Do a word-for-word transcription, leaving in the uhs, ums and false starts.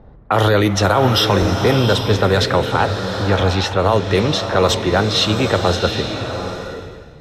Es realitzarà un sol intent després d'haver escalfat i es registrarà el temps que l'aspirant sigui capaç de fer.